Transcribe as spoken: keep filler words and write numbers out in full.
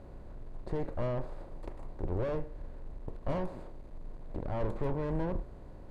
take off to the way, off, get out of program mode.